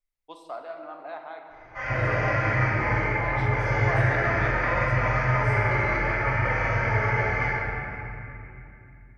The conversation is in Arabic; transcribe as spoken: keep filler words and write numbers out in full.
بص عليه قبل ما اعمل اي حاجه.